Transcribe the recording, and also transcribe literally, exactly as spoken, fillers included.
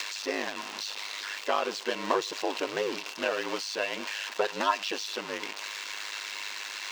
sins. God has been merciful to me, Mary was saying, but not just to me.